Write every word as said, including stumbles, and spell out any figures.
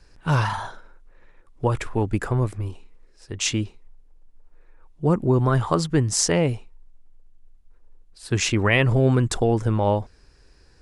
"Ah, what will become of me?" said she. "What will my husband say?" So she ran home and told him all.